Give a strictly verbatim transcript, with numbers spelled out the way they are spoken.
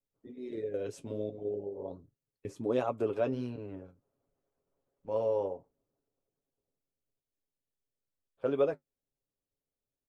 في اسمه اسمه ايه، عبد الغني. اه، خلي بالك.